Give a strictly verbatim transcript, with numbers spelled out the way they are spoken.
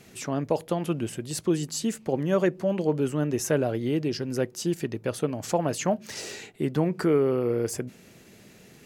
importante de ce dispositif pour mieux répondre aux besoins des salariés, des jeunes actifs et des personnes en formation. Et donc, euh, cette